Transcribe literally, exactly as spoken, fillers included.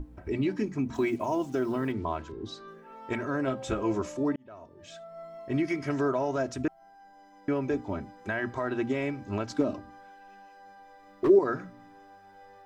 And you can complete all of their learning modules and earn up to over forty dollars. And you can convert all that to Bitcoin. Now you're part of the game, and let's go. Or